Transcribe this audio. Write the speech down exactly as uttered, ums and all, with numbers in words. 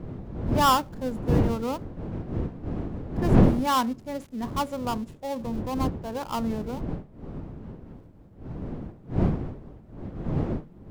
Yağ kızdırıyorum. Kızdığım yağın içerisine hazırlamış olduğum donatları alıyorum.